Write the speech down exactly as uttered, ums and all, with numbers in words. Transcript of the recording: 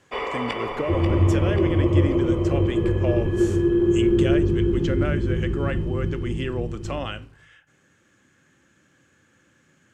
thing that we've got on. But today we're going to get into the topic of engagement, which I know is a great word that we hear all the time.